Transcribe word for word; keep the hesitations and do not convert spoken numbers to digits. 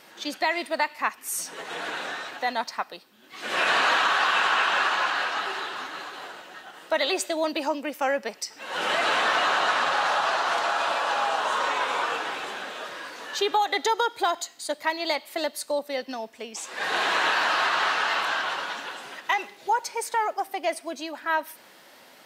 She's buried with her cats. They're not happy. But at least they won't be hungry for a bit. She bought a double plot, so can you let Philip Schofield know, please? um, what historical figures would you have